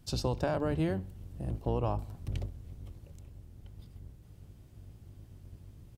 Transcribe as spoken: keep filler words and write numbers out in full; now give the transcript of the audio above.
It's this little tab right here, and pull it off.